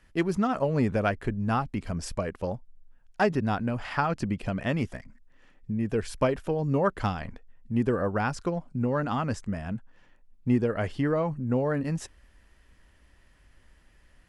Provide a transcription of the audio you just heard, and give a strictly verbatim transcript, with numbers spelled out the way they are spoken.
It was not only that I could not become spiteful, I did not know how to become anything, neither spiteful nor kind, neither a rascal nor an honest man, neither a hero nor an insolent.